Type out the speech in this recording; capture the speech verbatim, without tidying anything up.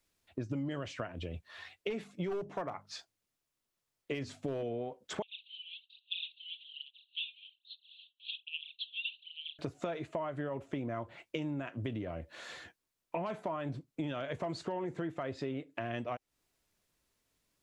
is the mirror strategy. If your product is for twenty to thirty-five year old female in that video, I find, you know, if I'm scrolling through Facey and I